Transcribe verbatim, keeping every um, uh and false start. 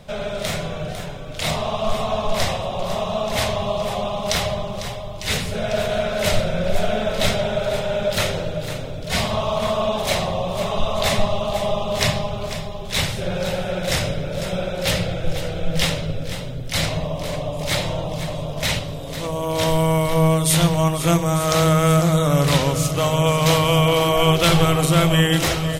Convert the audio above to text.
آسمان قمر افتاده بر زمین